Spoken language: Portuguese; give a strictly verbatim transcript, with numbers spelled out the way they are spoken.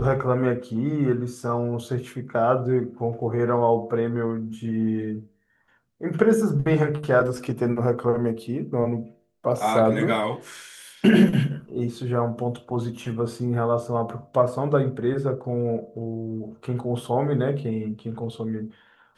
do Reclame Aqui, eles são certificados e concorreram ao prêmio de empresas bem ranqueadas que tem no Reclame Aqui no ano Ah, que passado. legal. Isso já é um ponto positivo assim em relação à preocupação da empresa com o quem consome, né? Quem, quem consome